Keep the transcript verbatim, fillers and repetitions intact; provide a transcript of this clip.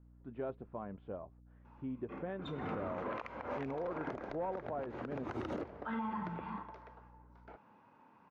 to justify himself. He defends himself in order to qualify his ministry.